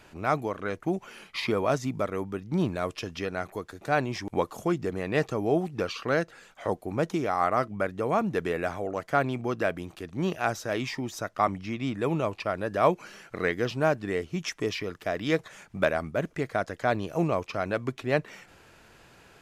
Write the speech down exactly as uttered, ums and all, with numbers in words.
ناگۆڕێت و شێوازی بەڕێوەبردننی ناوچە جێناکۆکەکانیش وەک خۆی دەمێنێتەوە و دەشڵێت حکوومەتی عێراق بەردەوام دەبێت لە هەوڵەکانی بۆ دابینکردنی ئاسایش و سەقامگیری لەو ناوچانەدا و ڕێگەش نادرێت هیچ پێشێلکاریەک بەرامبەر پێکاتەکانی ئەو ناوچانە بکرێن